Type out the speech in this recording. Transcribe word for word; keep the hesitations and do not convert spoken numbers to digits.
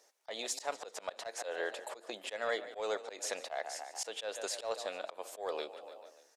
I use templates in my text editor to quickly generate boilerplate syntax, such as the skeleton of a for loop.